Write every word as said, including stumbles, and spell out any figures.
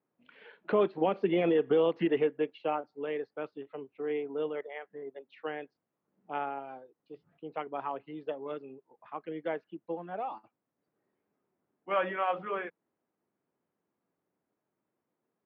Coach, once again, the ability to hit big shots late, especially from three, Lillard, Anthony, then Trent. Uh, just can you talk about how huge that was and how can you guys keep pulling that off? Well, you know, I was really